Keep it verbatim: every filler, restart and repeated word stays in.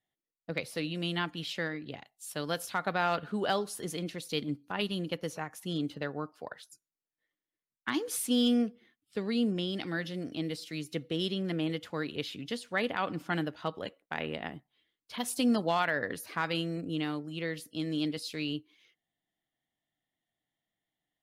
Okay, so you may not be sure yet. So let's talk about who else is interested in fighting to get this vaccine to their workforce. I'm seeing three main emerging industries debating the mandatory issue just right out in front of the public by uh, testing the waters, having, you know, leaders in the industry